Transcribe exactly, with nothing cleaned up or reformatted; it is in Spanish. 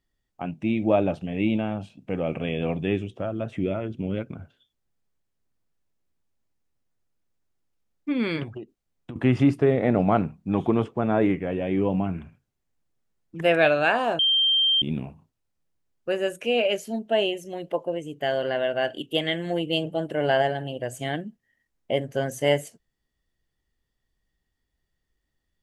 Antigua, las Medinas, pero alrededor de eso están las ciudades modernas. ¿Tú Hmm, qué, tú qué hiciste en Oman? No conozco a nadie que haya ido a Oman. de verdad. Y no. Pues es que es un país muy poco visitado, la verdad, y tienen muy bien controlada la migración. Entonces,